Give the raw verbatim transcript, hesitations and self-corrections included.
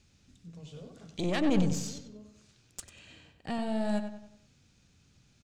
Bonjour. Et Amélie. Euh,